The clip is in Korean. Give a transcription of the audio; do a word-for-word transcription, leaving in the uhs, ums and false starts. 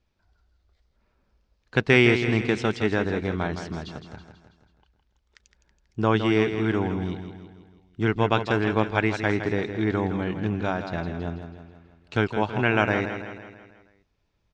그때 예수님께서 제자들에게 말씀하셨다. 너희의 의로움이 율법학자들과 바리사이들의 의로움을 능가하지 않으면 결코 하늘나라에